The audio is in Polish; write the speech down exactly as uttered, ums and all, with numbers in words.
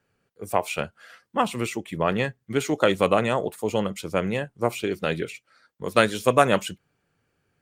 zawsze. Masz wyszukiwanie, wyszukaj zadania utworzone przeze mnie, zawsze je znajdziesz. Bo znajdziesz zadania przy